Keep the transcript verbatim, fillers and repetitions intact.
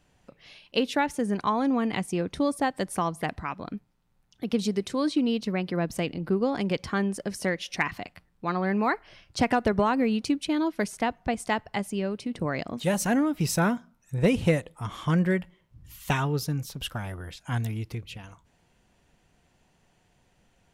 Ahrefs is an all-in-one S E O toolset that solves that problem. It gives you the tools you need to rank your website in Google and get tons of search traffic. Want to learn more? Check out their blog or YouTube channel for step-by-step S E O tutorials. Jess, I don't know if you saw, they hit one hundred thousand subscribers on their YouTube channel.